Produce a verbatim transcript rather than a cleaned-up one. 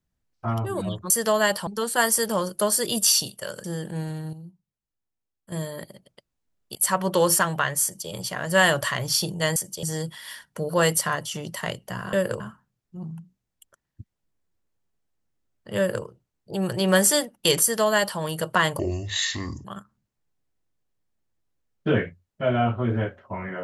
因为我们啊，同事都在同，都算是同，都是一起的，是嗯嗯，也差不多上班时间下班，虽然有弹性，但时间是不会差距太大。对，嗯，就你们你们是也是都在同一个办公公室。吗？对，大家会在同一个。